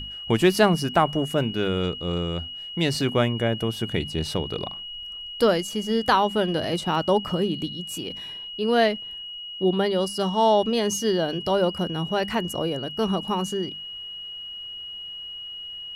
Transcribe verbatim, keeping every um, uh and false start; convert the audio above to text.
我觉得这样子大部分的呃面试官应该都是可以接受的啦。对，其实大部分的 H R 都可以理解，因为我们有时候面试人都有可能会看走眼了，更何况是